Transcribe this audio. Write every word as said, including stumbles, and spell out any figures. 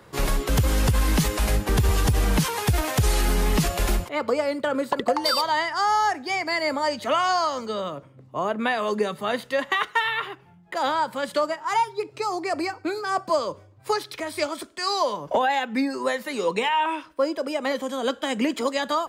ए भैया इंटरमिशन खुलने वाला है और ये मैंने मारी छलांग और मैं हो गया फर्स्ट। कहाँ फर्स्ट हो गए? अरे ये क्या हो गया भैया? आप फर्स्ट कैसे हो सकते हो? ओए अभी वैसे ही हो गया। वही तो भैया मैंने सोचा था, लगता है ग्लिच हो गया था।